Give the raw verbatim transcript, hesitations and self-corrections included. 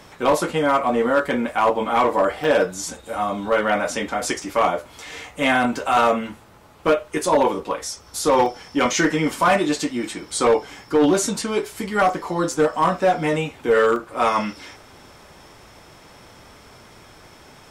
It also came out on the American album Out of Our Heads, um, right around that same time, sixty-five. And, um, but it's all over the place. So, you know, I'm sure you can even find it just at YouTube. So go listen to it, figure out the chords. There aren't that many. They're, um,